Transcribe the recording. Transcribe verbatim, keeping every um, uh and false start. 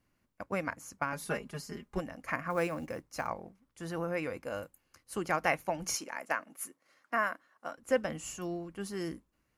未满十八岁就是不能看，他会用一个胶，就是会会有一个塑胶袋封起来这样子。那呃这本书就是